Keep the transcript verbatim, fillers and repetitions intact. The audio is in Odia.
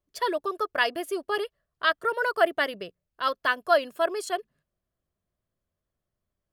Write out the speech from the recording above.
ମିଥ୍ୟା ଲୋକଙ୍କ ପ୍ରାଇଭେସି ଉପରେ ଆକ୍ରମଣ କରିପାରିବେ ଆଉ ତାଙ୍କ ଇନଫର୍ମେସନ୍